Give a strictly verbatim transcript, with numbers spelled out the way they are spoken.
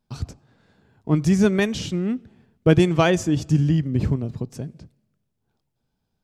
Und diese Menschen, bei denen weiß ich, die lieben mich hundert Prozent.